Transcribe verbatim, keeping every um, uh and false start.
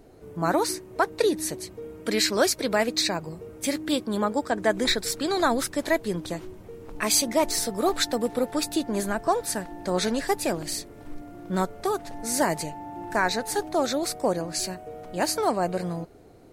Мороз под тридцать. Пришлось прибавить шагу. Терпеть не могу, когда дышат в спину на узкой тропинке. А сигать в сугроб, чтобы пропустить незнакомца, тоже не хотелось. Но тот сзади, кажется, тоже ускорился. Я снова обернул.